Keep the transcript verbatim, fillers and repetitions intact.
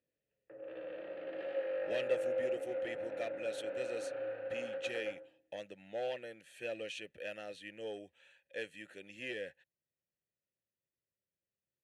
Wonderful, beautiful people, God bless you. This is P J on the Morning Fellowship, and as you know, if you can hear,